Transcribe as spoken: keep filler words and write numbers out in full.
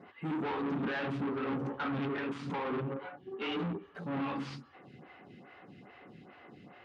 He was grandfather of American scholar A. Thomas.